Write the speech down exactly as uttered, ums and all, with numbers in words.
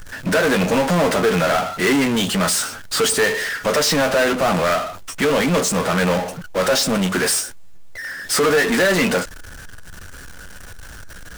誰でもこのパンを食べるなら永遠に生きます。そして私が与えるパンは世の命のための私の肉です。それでユダヤ人たち